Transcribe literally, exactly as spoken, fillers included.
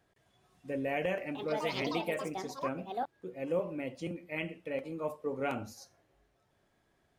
The ladder employs a handicapping system to allow matching and tracking of programs.